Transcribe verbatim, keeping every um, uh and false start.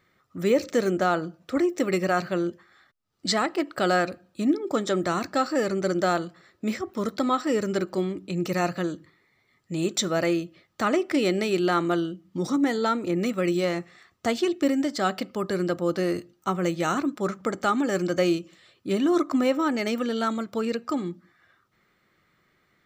வேர்த்திருந்தால் துடைத்து விடுகிறார்கள். Jacket colour இன்னும் கொஞ்சம் டார்க்காக இருந்திருந்தால் மிக பொருத்தமாக இருந்திருக்கும் என்கிறார்கள். நேற்று வரை தலைக்கு எண்ணெய் இல்லாமல் முகமெல்லாம் எண்ணெய் வழிய தையல் பிரிந்த ஜாக்கெட் போட்டிருந்த போது அவளை யாரும் பொருட்படுத்தாமல் இருந்ததை எல்லோருக்குமேவா நினைவில் இல்லாமல் போயிருக்கும்?